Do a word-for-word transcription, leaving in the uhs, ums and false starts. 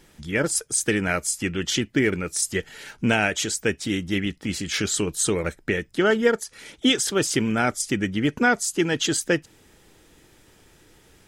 герц с тринадцати до четырнадцати на частоте девять тысяч шестьсот сорок пять килогерц и с восемнадцати до девятнадцати на частоте